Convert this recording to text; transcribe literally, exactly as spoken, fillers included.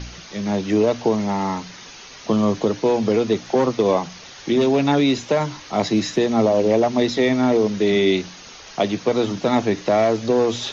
en ayuda con, la, con los cuerpos de bomberos de Córdoba y de Buenavista, asisten a la vereda de la Maicena, donde allí pues resultan afectadas dos